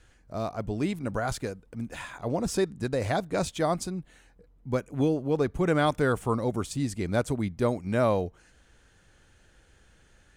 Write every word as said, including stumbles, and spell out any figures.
Uh, I believe Nebraska, I mean, I want to say, did they have Gus Johnson? But will will they put him out there for an overseas game? That's what we don't know.